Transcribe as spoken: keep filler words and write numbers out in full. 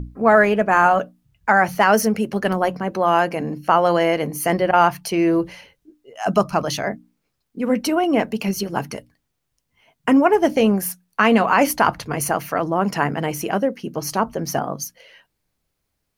worried about, are a thousand people going to like my blog and follow it and send it off to a book publisher? You were doing it because you loved it. And one of the things I know I stopped myself for a long time, and I see other people stop themselves,